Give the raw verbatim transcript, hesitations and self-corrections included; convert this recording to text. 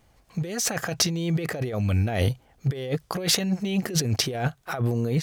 बे साखाथिनि बेकारियाव मोन्नाय बे क्र'इसेन्टनि गोजोंथिया आबुङै